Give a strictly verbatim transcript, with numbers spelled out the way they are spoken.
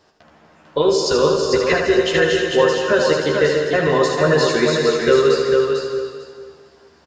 Also, the Catholic Church was persecuted and most monasteries were closed.